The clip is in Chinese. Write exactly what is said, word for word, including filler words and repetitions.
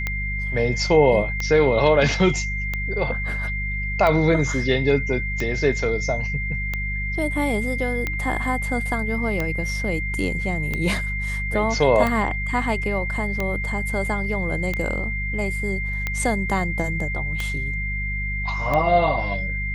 没错，所以我后来都大部分时间就直接睡车上。所以他也是，就是他他车上就会有一个睡垫，像你一样。没错。他还他还给我看说，他车上用了那个类似圣诞灯的东西。哦。